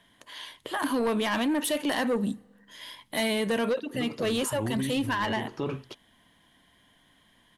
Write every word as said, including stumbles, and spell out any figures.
لا هو بيعاملنا بشكل ابوي. آه، درجاته كانت دكتور كويسه وكان محرومين خايف يا على. دكتور